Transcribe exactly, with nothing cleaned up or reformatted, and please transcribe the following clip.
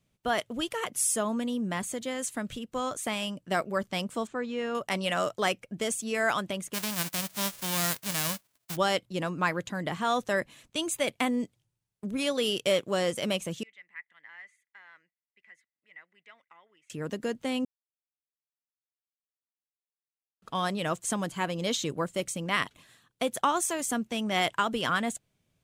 But we got so many messages from people saying that we're thankful for you. And, you know, like this year on Thanksgiving, I'm thankful for, you know, what, you know, my return to health or things that, and really it was, it makes a huge impact on us um, because, you know, we don't always hear the good things. On, you know, if someone's having an issue, we're fixing that. It's also something that, I'll be honest,